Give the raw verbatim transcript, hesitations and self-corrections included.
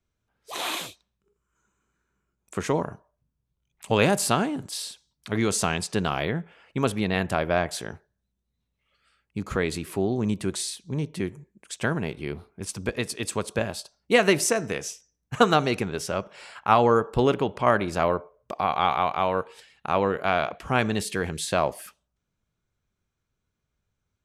For sure. Well, they had science. Are you a science denier? You must be an anti-vaxxer. You crazy fool. We need to ex- we need to exterminate you. It's the it's it's what's best. Yeah, they've said this. I'm not making this up. Our political parties, our our our, our uh, prime minister himself.